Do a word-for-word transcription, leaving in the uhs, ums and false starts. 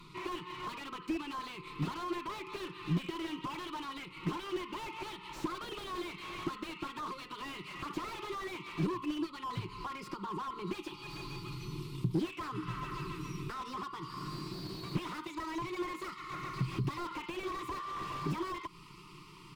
अगरबत्ती बना ले, घरों में बैठकर डिटर्जेंट पाउडर बना ले, घरों में बैठकर साबुन बना ले, पर्दे पर्दा हुए बगैर अचार बना ले, धूप नींबू बना ले और इसको बाजार में बेचे। ये काम आज यहाँ पर फिर हाफिज बाबा नगर मदरसा, तलाक का टेली मदरसा, जमा